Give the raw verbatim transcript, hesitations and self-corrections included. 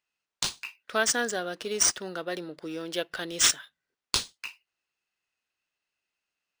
Twasanze abakirisitu nga bali mu kuyonja kkanisa.